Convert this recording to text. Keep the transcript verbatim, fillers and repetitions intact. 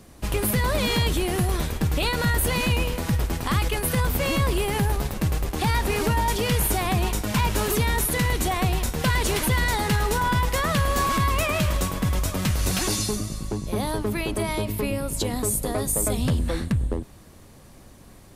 Can still hear you in my sleep. I can still feel you. Every word you say echoes yesterday. But you turn and walk away. Every day feels just the same.